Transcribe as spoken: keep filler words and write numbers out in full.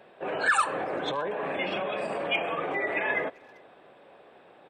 Sorry? Can you show us?